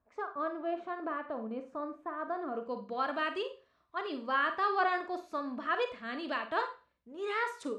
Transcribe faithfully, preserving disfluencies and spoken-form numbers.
अन्वेषणबाट हुने संसाधनहरूको बर्बादी अनि वातावरणको सम्भावित हानिबाट निराश छु।